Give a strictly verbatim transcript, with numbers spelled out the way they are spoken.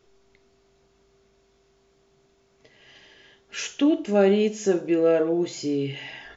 что творится в белоруссии